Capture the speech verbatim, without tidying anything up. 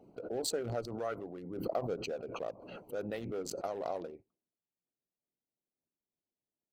It also has a rivalry with other Jeddah club, their neighbours Al Ahly.